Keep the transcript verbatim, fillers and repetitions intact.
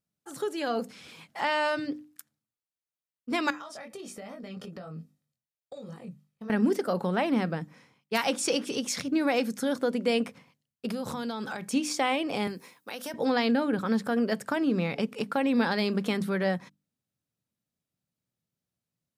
Het goed in je hoofd. Um, nee, maar als artiest, hè, denk ik dan. Online. Ja, maar dan moet ik ook online hebben. Ja, ik, ik, ik schiet nu weer even terug dat ik denk... Ik wil gewoon dan artiest zijn. En, maar ik heb online nodig. Anders kan dat kan niet meer. Ik, ik kan niet meer alleen bekend worden...